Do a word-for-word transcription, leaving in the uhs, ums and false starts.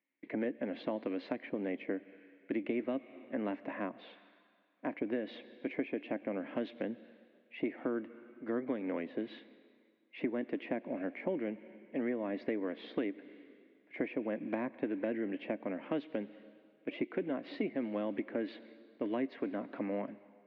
to commit an assault of a sexual nature, but he gave up and left the house. After this, Patricia checked on her husband. She heard gurgling noises. She went to check on her children and realized they were asleep. Patricia went back to the bedroom to check on her husband, but she could not see him well because the lights would not come on.